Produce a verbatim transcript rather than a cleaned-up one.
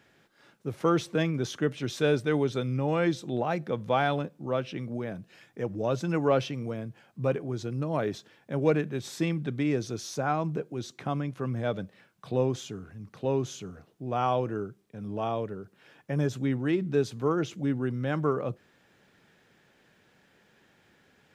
The first thing the scripture says, there was a noise like a violent rushing wind. It wasn't a rushing wind, but it was a noise. And what it seemed to be is a sound that was coming from heaven, closer and closer, louder and louder. And as we read this verse, we remember a